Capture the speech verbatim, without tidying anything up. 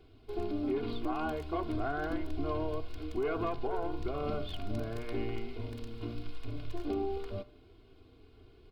It's like a banknote with a bogus name.